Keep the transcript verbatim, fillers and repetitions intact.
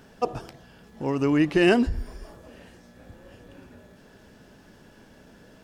over the weekend.